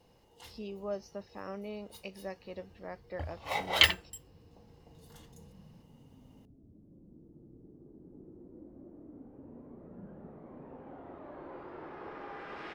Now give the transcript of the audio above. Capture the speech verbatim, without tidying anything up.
He was the founding executive director of Human